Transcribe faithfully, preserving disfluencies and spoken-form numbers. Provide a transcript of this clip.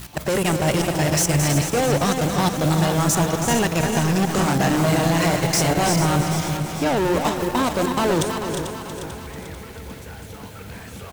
Perjantai-iltapäivässä ja näin jouluaaton aattona me ollaan saatu tällä kertaa mukaan tänne meidän lähetykseen varmaan jouluaaton alusta.